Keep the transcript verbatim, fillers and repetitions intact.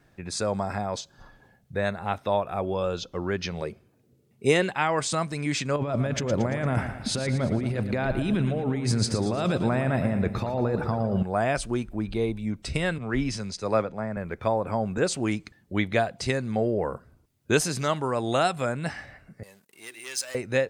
to sell my house than I thought I was originally. In our Something You Should Know About Metro Atlanta segment, we have got even more reasons to love Atlanta and to call it home. Last week, we gave you ten reasons to love Atlanta and to call it home. This week, we've got ten more. This is number eleven, and it is a that